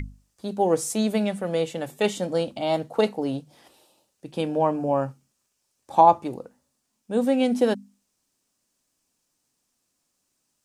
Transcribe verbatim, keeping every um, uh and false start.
people receiving information efficiently and quickly became more and more popular. Moving into the